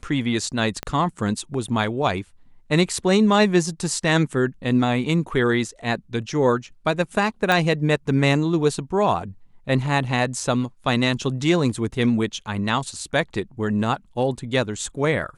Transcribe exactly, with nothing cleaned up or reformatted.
previous night's conference was my wife, and explained my visit to Stamford and my inquiries at the George by the fact that I had met the man Lewis abroad, and had had some financial dealings with him which I now suspected were not altogether square.